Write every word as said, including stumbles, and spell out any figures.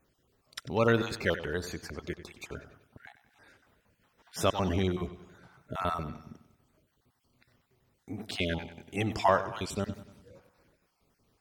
What are those characteristics of a good teacher? Someone who um, can impart wisdom,